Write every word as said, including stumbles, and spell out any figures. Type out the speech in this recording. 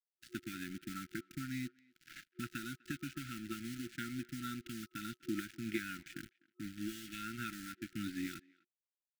استفاده میکنن. فکر کنید مثلا ستاشو همزمان روشن میکنن تا مثلا طولشون گرم شه، واقعا حرارتشون زیاد.